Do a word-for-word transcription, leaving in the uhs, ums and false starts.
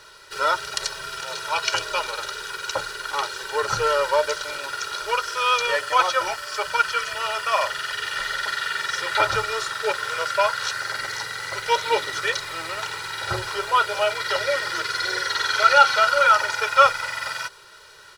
Da? Fac și în cameră. A, vor să vadă cum... Vor să facem, să facem, da, să facem un spot din ăsta cu tot locul, știi? Uh-huh. Cu filmat de mai multe unghiuri, cu căreașa noi amestecat.